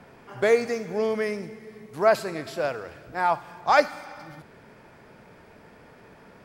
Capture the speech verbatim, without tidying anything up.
Bathing, grooming, dressing, et cetera. Now, I